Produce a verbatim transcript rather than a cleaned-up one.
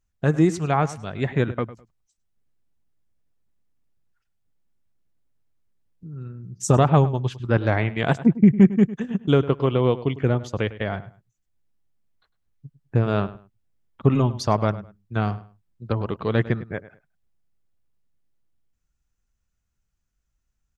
هذه اسم العاصمة، يحيى الحب. مم، صراحة هم مش مدلعين يعني. لو تقول لو أقول كلام صريح يعني. تمام. كلهم صعبان، نعم. دورك ولكن.